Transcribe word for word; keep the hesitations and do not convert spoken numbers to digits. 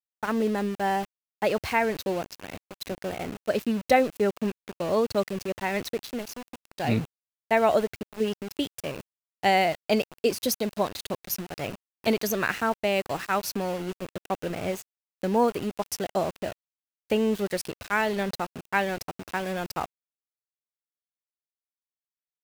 family member, like your parents will want to know if you're struggling. But if you don't feel comfortable talking to your parents, which, you know, some people don't, mm. there are other people who you can speak to. Uh, and it, it's just important to talk to somebody. And it doesn't matter how big or how small you think the problem is. The more that you bottle it up, it, things will just keep piling on top and piling on top and piling on top.